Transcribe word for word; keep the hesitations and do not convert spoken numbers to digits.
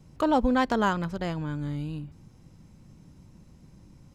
ก็เราเพิ่งได้ตารางนักแสดงมาไง